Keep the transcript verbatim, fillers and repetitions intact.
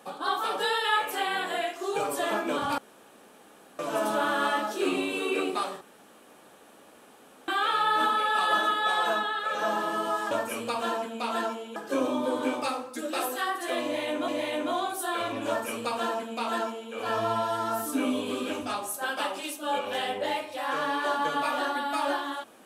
Enfants de la terre, écoutez-moi. Toi qui tous les stratèges, les montagnes, Spartacus, Rebecca.